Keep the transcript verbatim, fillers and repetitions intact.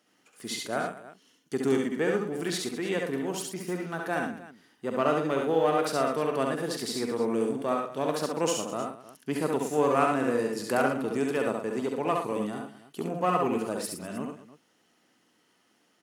φυσικά, και του επίπεδου που βρίσκεται ή ακριβώς τι θέλει να κάνει. Για παράδειγμα, εγώ άλλαξα, τώρα το ανέφερες και εσύ για το ρολόι μου, το, το άλλαξα πρόσφατα. Είχα το Forerunner της Garmin το δύο τριάντα πέντε για πολλά χρόνια και ήμουν πάρα πολύ ευχαριστημένο.